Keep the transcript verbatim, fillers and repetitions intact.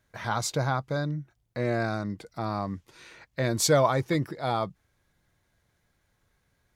has to happen. And, um, and so I think, uh,